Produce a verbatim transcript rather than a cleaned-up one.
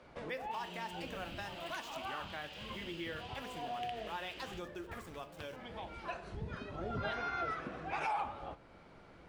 Myth Podcast, Anchor dot F M, slash T V Archive. You'll be here every single Monday through Friday as we go through every single episode.